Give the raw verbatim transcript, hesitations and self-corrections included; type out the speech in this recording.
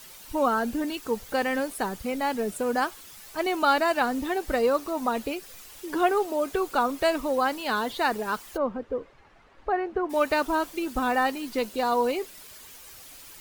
હું આધુનિક ઉપકરણો સાથેના રસોડા અને મારા રાંધણ પ્રયોગો માટે ઘણું મોટું કાઉન્ટર હોવાની આશા રાખતો હતો, પરંતુ મોટાભાગની ભાડાની જગ્યાઓએ